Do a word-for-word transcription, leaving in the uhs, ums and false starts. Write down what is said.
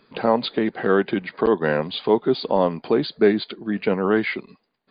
Townscape heritage programs focus on place-based regeneration.